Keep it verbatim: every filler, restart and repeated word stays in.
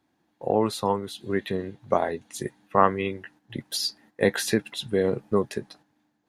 All songs written by The Flaming Lips, except where noted.